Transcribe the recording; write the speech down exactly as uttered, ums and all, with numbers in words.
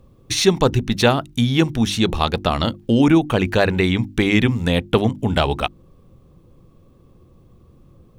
ലക്ഷ്യം പതിപ്പിച്ച ഈയം പൂശിയ ഭാഗത്താണ് ഓരോ കളിക്കാരന്റെയും പേരും നേട്ടവും ഉണ്ടാവുക